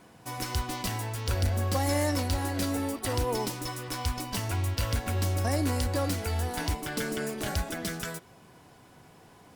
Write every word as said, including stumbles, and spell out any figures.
Wayengena lutho ayinentombi